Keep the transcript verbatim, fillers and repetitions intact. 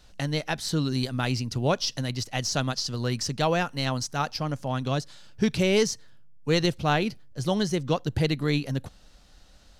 and they're absolutely amazing to watch, and they just add so much to the league. So go out now and start trying to find guys. Who cares where they've played? As long as they've got the pedigree and the